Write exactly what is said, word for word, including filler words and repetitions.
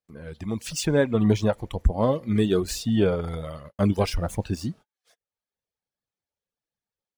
euh, des mondes fictionnels dans l'imaginaire contemporain, mais il y a aussi euh, un ouvrage sur la fantasy.